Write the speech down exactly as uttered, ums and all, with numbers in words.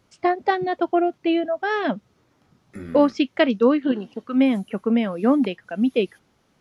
簡単なところっていうのが、うん、をしっかりどういうふうに局面局面を読んでいくか見ていく